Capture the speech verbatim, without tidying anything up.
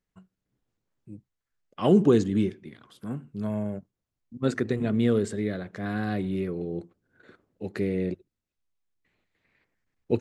aún puedes vivir, digamos, ¿no? No, no es que tenga miedo de salir a la calle o, o que, o